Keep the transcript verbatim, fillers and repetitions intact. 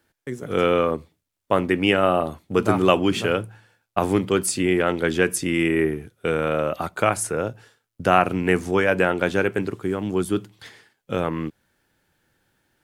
exact. uh, pandemia bătând da, la ușă, da. având toți angajații uh, acasă, dar nevoia de angajare, pentru că eu am văzut um,